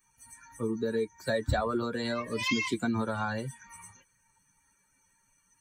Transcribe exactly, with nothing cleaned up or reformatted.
और उधर एक साइड चावल हो रहे हैं और उसमें चिकन हो रहा है।